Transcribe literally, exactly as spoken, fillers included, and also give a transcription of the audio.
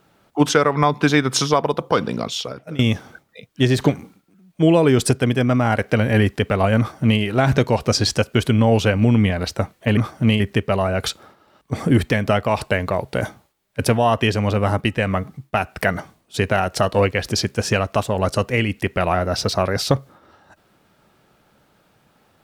Kucherov nautti siitä, että se saa pelata pointin kanssa. Että. Niin. niin, ja siis kun mulla oli just se, että miten mä määrittelen eliittipelaajan, niin lähtökohtaisesti, että pystyn nousemaan mun mielestä eli eliittipelaajaksi yhteen tai kahteen kauteen. Että se vaatii semmoisen vähän pitemmän pätkän sitä, että sä oot oikeasti sitten siellä tasolla, että sä oot eliittipelaaja tässä sarjassa.